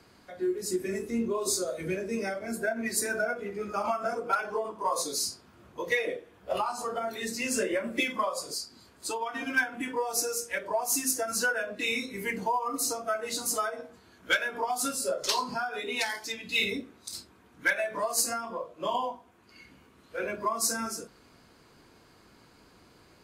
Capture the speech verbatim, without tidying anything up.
Activities, if anything goes, uh, if anything happens, then we say that it will come under background process. Okay. The last but not least is a empty process. So what do you mean by empty process? A process is considered empty if it holds some conditions like when a process don't have any activity, when a process have no, when a process